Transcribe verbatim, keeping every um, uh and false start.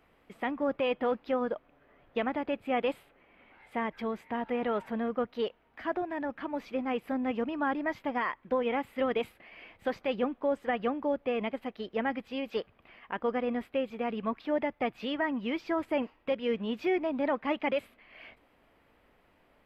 さん号艇東京山田哲也です。さあ超スタートエロー、その動き過度なのかもしれない、そんな読みもありましたが、どうやらスローです。そしてよんコースはよん号艇長崎山口裕二、憧れのステージであり目標だった ジーワン 優勝戦、デビューにじゅうねんでの開花です。